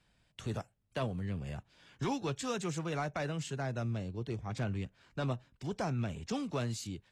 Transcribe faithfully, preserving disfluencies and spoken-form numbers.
推断。但我们认为啊，如果这就是未来拜登时代的美国对华战略，那么不但美中关系